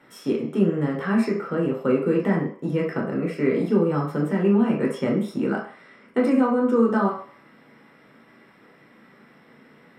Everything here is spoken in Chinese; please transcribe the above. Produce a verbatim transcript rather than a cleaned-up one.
铁定呢，它是可以回归，但也可能是又要存在另外一个前提了。那这条关注到